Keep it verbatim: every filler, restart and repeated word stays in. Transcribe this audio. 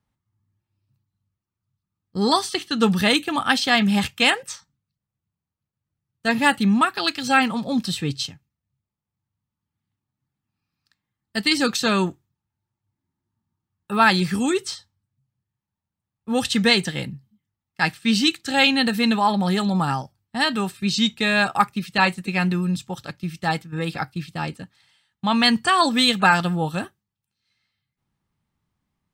lastig te doorbreken, maar als jij hem herkent, dan gaat hij makkelijker zijn om om te switchen. Het is ook zo, waar je groeit, word je beter in. Kijk, fysiek trainen, dat vinden we allemaal heel normaal. Hè? Door fysieke activiteiten te gaan doen, sportactiviteiten, beweegactiviteiten. Maar mentaal weerbaarder worden,